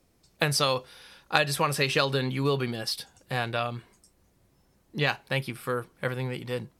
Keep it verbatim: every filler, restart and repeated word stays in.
And so I just want to say, Sheldon, you will be missed. And um, yeah, thank you for everything that you did.